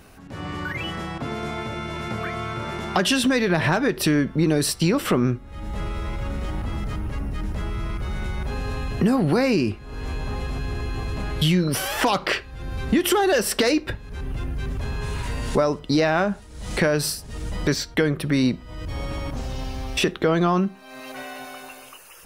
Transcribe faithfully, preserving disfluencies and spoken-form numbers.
I just made it a habit to, you know, steal from... No way! You fuck! You trying to escape? Well, yeah, cause there's going to be shit going on.